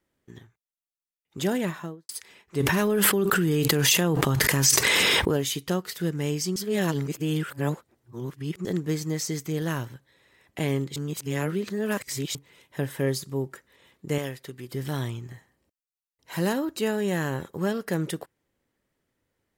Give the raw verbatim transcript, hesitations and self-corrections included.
Joya hosts the Powerful Creator Show podcast, where she talks to amazing young people and businesses they love, and they are releasing her first book, Dare to be Divine. Hello, Joya. Welcome to